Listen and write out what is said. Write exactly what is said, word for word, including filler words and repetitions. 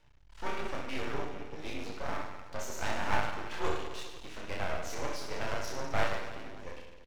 Funde von Biologen belegen sogar, dass es eine Art Kultur gibt, die von Generation zu Generation weitergegeben wird.